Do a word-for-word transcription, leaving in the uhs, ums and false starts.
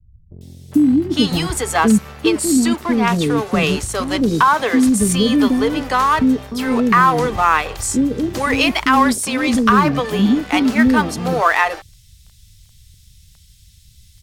He uses us in supernatural ways so that others see the living God through our lives. We're in our series, I Believe, and here comes more out of